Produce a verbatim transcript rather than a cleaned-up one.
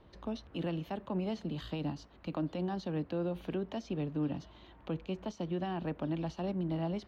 y realizar comidas ligeras que contengan sobre todo frutas y verduras, porque estas ayudan a reponer las sales minerales